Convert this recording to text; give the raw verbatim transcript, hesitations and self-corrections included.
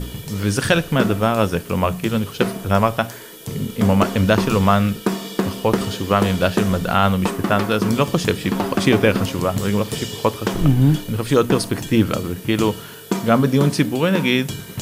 וזה חלק מהדבר הזה, כלומר, כאילו אני חושב, אתה אמרת, אם עמדה של אומן פחות חשובה מעמדה של מדען או משפטן, אז אני לא חושב שהיא, פחות, שהיא יותר חשובה, אבל אני לא חושב שהיא פחות חשובה. Mm-hmm. אני חושב שהיא עוד פרספקטיבה, וכאילו, גם בדיון ציבורי נגיד,